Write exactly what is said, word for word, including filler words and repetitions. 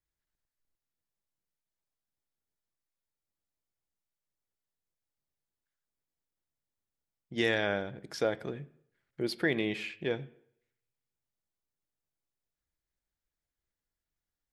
Yeah, exactly. It was pretty niche. Yeah.